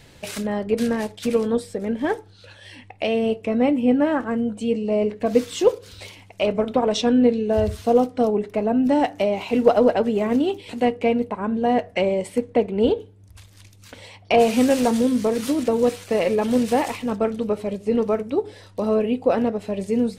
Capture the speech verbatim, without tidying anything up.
احنا جبنا كيلو ونص منها. آه كمان هنا عندي الكابتشو آه برضو علشان السلطة والكلام ده آه حلوة قوي قوي يعني. واحدة كانت عاملة آه ستة جنيه. آه هنا الليمون برضو دوت، الليمون ده احنا برضو بفرزنه برضو، وهوريكم انا بفرزنه